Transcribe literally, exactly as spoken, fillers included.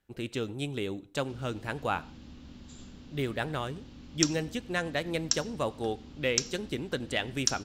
thị trường nhiên liệu trong hơn tháng qua. Điều đáng nói, dù ngành chức năng đã nhanh chóng vào cuộc để chấn chỉnh tình trạng vi phạm